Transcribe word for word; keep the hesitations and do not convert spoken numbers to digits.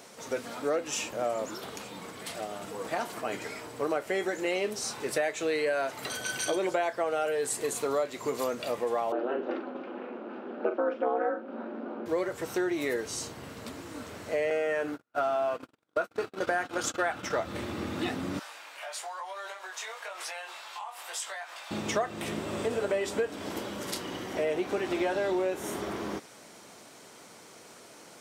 But Grudge um, uh, Pathfinder, one of my favorite names. It's actually uh, a little background on it. Is it's the Rudge equivalent of a Rowley Linton. The first owner rode it for thirty years and um, left it in the back of a scrap truck. Yeah. As for owner number two comes in off the scrap truck into the basement, and he put it together with